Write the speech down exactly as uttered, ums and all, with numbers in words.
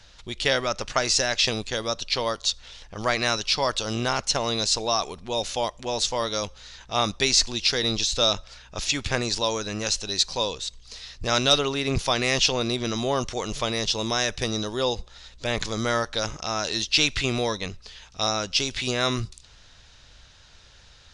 We care about the price action. We care about the charts. And right now the charts are not telling us a lot with Wells Fargo um, basically trading just a, a few pennies lower than yesterday's close. Now another leading financial and even a more important financial, in my opinion, the real Bank of America, uh, is J P Morgan. Uh, J P M